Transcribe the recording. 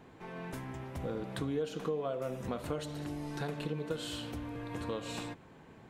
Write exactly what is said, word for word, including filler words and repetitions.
Uh, two years ago I ran my first ten kilometers. It was